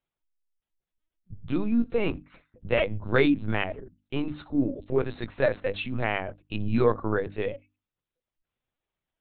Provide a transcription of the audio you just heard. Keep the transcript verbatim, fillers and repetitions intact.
Do you think that grades matter in school for the success that you have in your career today?